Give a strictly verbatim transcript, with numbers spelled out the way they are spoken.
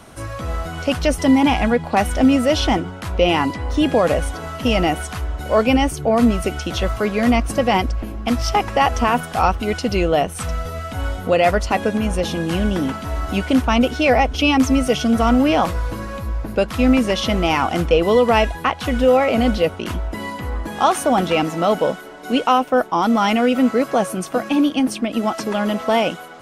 Take just a minute and request a musician, band, keyboardist, pianist, organist, or music teacher for your next event and check that task off your to-do list. Whatever type of musician you need, you can find it here at Jam's Musicians on Wheel. Book your musician now and they will arrive at your door in a jiffy. Also on Jam's Mobile, we offer online or even group lessons for any instrument you want to learn and play.